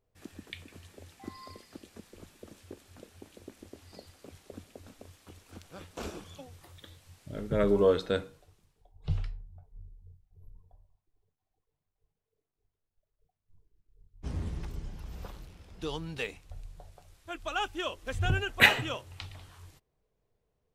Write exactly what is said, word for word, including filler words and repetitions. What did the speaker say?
Vai ficar com o este. ¿Dónde? ¡El palacio! ¡Están en el palacio!